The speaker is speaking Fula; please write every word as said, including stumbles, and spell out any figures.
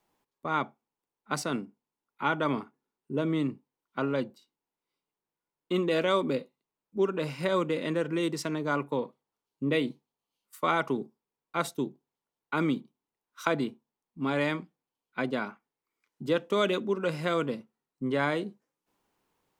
Pape, Assane, Adama, Lamine, Alhaji. Inɗe rewɓe ɓurɗe heewde e nder leydi Sénégal ko Ndeye, Fatou, Astou, Ami, Khady, Marème, Adja. Jettooɗe ɓurɗe heewde Ndiaye,